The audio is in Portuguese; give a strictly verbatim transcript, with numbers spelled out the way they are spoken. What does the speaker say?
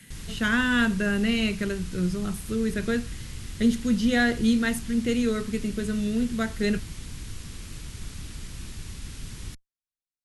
fechada, né? Aquela zona sul, essa coisa. A gente podia ir mais pro interior, porque tem coisa muito bacana.